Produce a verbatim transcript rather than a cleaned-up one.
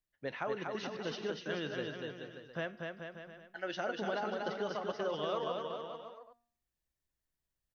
بنحاول نكتشف التشكيله بتتعمل ازاي. فاهم؟ انا مش عارف هم ليه عملوا تشكيله صعبه كده وغيروا.